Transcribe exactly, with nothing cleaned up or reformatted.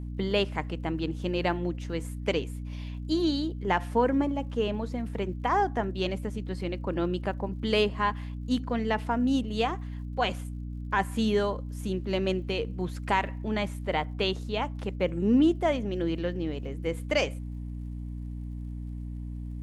compleja que también genera mucho estrés. Y la forma en la que hemos enfrentado también esta situación económica compleja y con la familia, pues ha sido simplemente buscar una estrategia que permita disminuir los niveles de estrés.